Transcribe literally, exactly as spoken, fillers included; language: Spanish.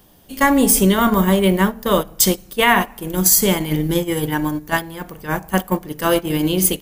Cami, si no vamos a ir en auto, chequea que no sea en el medio de la montaña, porque va a estar complicado ir y venir si